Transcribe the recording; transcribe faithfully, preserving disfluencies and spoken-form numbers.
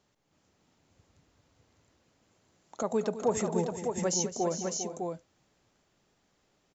какой то пофигу босиком